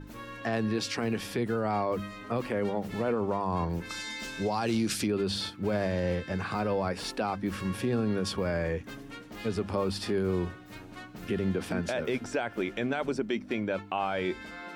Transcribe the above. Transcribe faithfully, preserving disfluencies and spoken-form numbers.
and just trying to figure out, okay, well, right or wrong, why do you feel this way, and how do I stop you from feeling this way, as opposed to getting defensive. Uh, exactly. And that was a big thing that I